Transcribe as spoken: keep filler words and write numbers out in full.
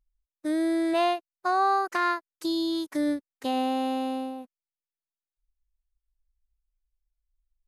上をかきくけ